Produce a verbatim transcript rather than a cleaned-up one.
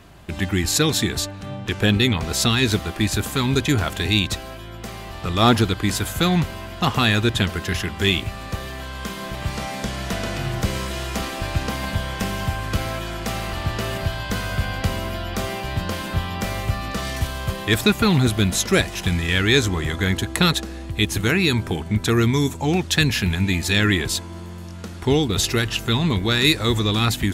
degrees Celsius, depending on the size of the piece of film that you have to heat. The larger the piece of film, the higher the temperature should be. If the film has been stretched in the areas where you're going to cut, it's very important to remove all tension in these areas. Pull the stretched film away over the last few